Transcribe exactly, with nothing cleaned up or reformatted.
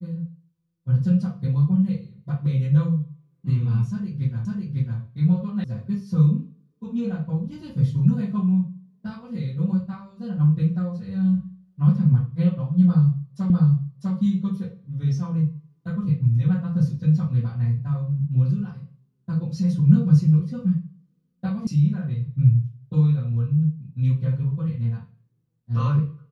Ừm, gọi là, trân trọng cái mối quan hệ bạn bè đến đâu để mà Ừm. xác định việc là xác định việc là cái mâu thuẫn này giải quyết sớm, cũng như là có nhất thiết phải xuống nước hay không, đúng không? Tao có thể đúng rồi, tao rất là nóng tính, tao sẽ, ơ, nói thẳng mặt ngay lúc đó, nhưng mà sau mà sau khi câu chuyện về sau đi, tao có thể ừm, nếu mà tao thật sự trân trọng người bạn này, tao muốn giữ lại, tao cũng sẽ xuống nước và xin lỗi trước này. Tao có chí là để ừm, tôi là muốn níu kéo cái mối quan hệ này lại. Đấy, Rồi, kiểu